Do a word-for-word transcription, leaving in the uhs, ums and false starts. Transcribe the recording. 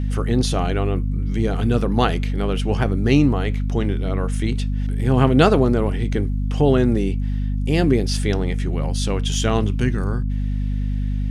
for inside on a via another mic. In other words, we'll have a main mic pointed at our feet. He'll have another one that he can pull in the ambience feeling, if you will, so it just sounds bigger.